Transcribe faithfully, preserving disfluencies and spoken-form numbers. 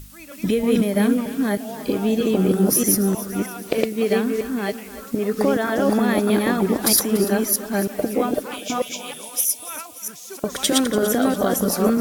ebibira nibikora omwanya ogusinga kugwa okucondooza okwakozesa